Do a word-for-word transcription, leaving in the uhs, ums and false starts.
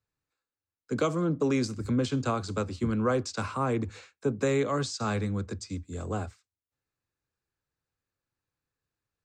The government believes that the commission talks about the human rights to hide that they are siding with the T P L F.